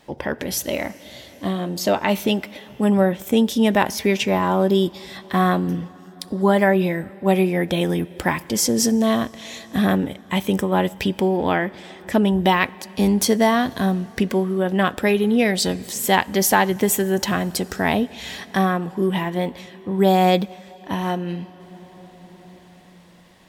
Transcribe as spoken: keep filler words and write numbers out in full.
purpose there. Um, so I think when we're thinking about spirituality, um, what are your what are your daily practices in that? Um, I think a lot of people are coming back into that. Um, people who have not prayed in years have sat, decided this is the time to pray. Um, who haven't read um,